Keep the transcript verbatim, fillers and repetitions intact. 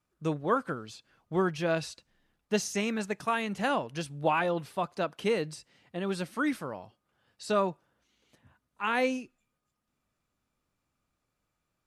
the workers were just the same as the clientele, just wild, fucked up kids, and it was a free-for-all. So I